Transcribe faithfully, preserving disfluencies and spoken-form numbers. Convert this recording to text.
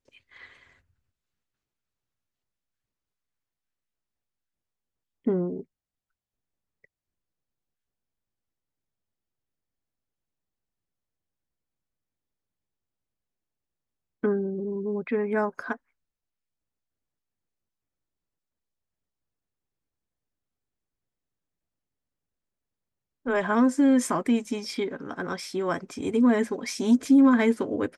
嗯。嗯，我觉得要看。对，好像是扫地机器人嘛，然后洗碗机，另外什么洗衣机吗？还是什么？我也不